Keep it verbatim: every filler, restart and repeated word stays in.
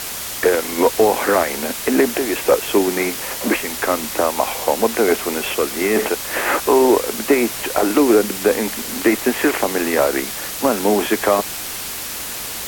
oħrajn illi bdew jistaqsuni biex inkanta magħhom u bdew jagħtuni s-soljiet u bdejt allura bdejt insir familjari mal-mużika